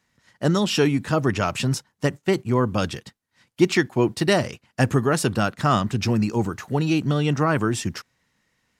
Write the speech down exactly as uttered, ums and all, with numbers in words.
And they'll show you coverage options that fit your budget. Get your quote today at Progressive dot com to join the over twenty-eight million drivers who... Tr-